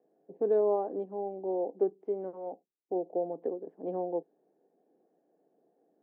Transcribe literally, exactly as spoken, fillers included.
それは日本語、どっちの方向もってことですか？日本語。